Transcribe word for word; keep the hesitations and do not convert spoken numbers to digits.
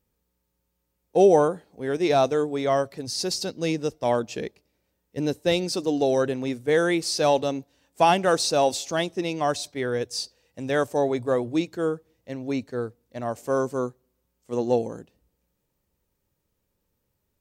Or, we are the other, we are consistently lethargic in the things of the Lord, and we very seldom find ourselves strengthening our spirits, and therefore we grow weaker and weaker in our fervor for the Lord.